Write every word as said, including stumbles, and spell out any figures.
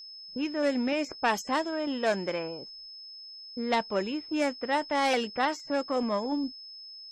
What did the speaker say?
Ido el mes pasado en Londres. La policía trata el caso como un